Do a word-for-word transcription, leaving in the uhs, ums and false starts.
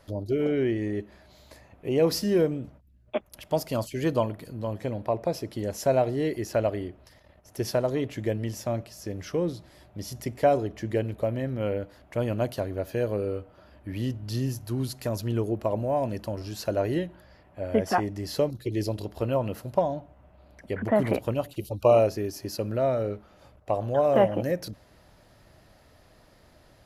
besoin d'eux. Et et il y a aussi, euh, je pense qu'il y a un sujet dans, le- dans lequel on ne parle pas, c'est qu'il y a salarié et salarié. Si tu es salarié et que tu gagnes mille cinq, c'est une chose, mais si tu es cadre et que tu gagnes quand même, euh, tu vois, il y en a qui arrivent à faire euh, huit, dix, douze, quinze mille euros par mois en étant juste salarié. Euh, C'est ça, C'est des sommes que les entrepreneurs ne font pas, hein. Il y a tout à beaucoup fait, d'entrepreneurs qui ne font pas ces, ces sommes-là euh, par mois tout à en fait. net.